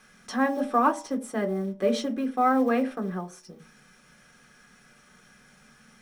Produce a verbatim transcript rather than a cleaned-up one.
time the frost had set in, they should be far away from Helston.